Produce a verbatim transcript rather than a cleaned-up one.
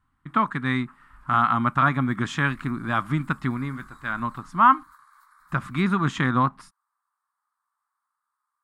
איתו, כדי, המטרה היא גם לגשר, כאילו, להבין את הטיעונים ואת הטענות עצמם. תפגיזו בשאלות.